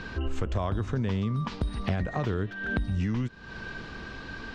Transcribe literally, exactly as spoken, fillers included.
photographer name, and other use